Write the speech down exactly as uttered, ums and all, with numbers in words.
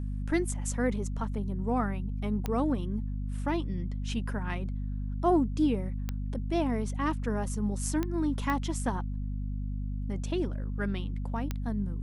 Princess heard his puffing and roaring, and growing frightened, she cried, "Oh dear, the bear is after us and will certainly catch us up." The tailor remained quite unmoved.